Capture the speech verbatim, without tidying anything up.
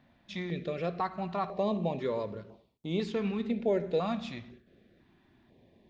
Então já está contratando mão de obra. E isso é muito importante